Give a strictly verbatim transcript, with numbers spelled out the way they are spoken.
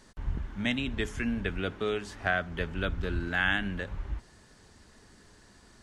Many different developers have developed the land